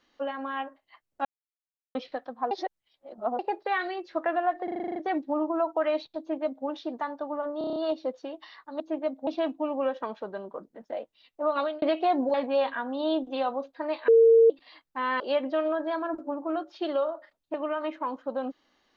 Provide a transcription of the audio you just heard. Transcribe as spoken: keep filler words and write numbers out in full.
বলে আমার মানসিকতা ভালো। সেক্ষেত্রে আমি ছোটবেলাতে যে ভুলগুলো করে এসেছি, যে ভুল সিদ্ধান্তগুলো নিয়ে এসেছি, আমি যে ভুল- সেই ভুলগুলো সংশোধন করতে চাই। এবং আমি নিজেকে বলি যে আমি যে অবস্থানে আছি, আহ, এর জন্য যে আমার ভুলগুলো ছিল সেগুলো আমি সংশোধন